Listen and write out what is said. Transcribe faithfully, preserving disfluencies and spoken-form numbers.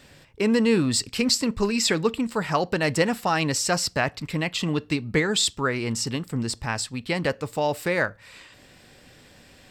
In the news, Kingston police are looking for help in identifying a suspect in connection with the bear spray incident from this past weekend at the Fall Fair.